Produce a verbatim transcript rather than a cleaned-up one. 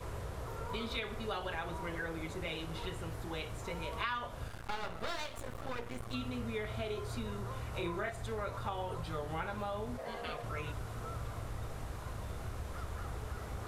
Didn't share with you all what I was wearing earlier today. It was just some sweats to head out. Uh, but for this evening, we are headed to a restaurant called Geronimo. Great.